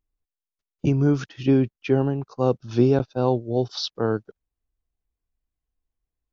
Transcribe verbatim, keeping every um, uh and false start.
He moved to German club VfL Wolfsburg.